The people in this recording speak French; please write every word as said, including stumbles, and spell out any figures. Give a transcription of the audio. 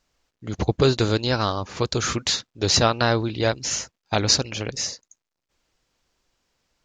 lui propose de venir à un photoshoot de Serena Williams à Los Angeles.